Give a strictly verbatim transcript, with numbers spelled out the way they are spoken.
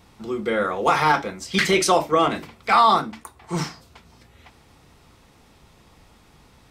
Blue barrel. What happens? He takes off running. Gone! Whew.